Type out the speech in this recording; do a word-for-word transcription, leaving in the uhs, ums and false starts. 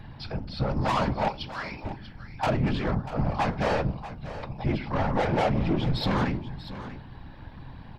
It's uh, live on screen. How to use your uh, iPad. He's right now. He's using Siri.